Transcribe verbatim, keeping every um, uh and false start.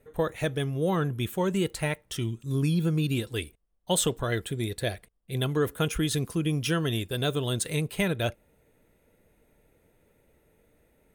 airport had been warned before the attack to leave immediately. Also prior to the attack, a number of countries, including Germany, the Netherlands, and Canada,